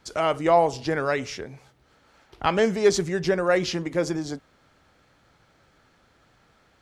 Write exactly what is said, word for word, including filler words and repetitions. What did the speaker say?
of y'all's generation. I'm envious of your generation because it is a